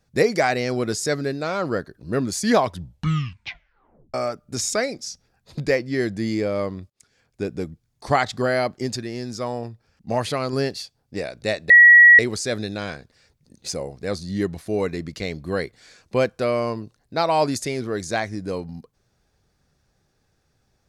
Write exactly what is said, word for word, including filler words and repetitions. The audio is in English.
They got in with a seven and nine record. Remember, the Seahawks beat uh, the Saints that year. The um, the the crotch grab into the end zone, Marshawn Lynch. Yeah, that, that they were seven and nine. So that was the year before they became great. But um, not all these teams were exactly the